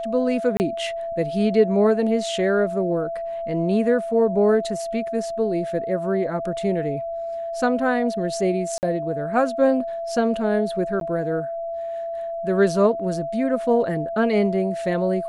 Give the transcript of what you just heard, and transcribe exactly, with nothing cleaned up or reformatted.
belief of each that he did more than his share of the work, and neither forbore to speak this belief at every opportunity. Sometimes Mercedes sided with her husband, sometimes with her brother. The result was a beautiful and unending family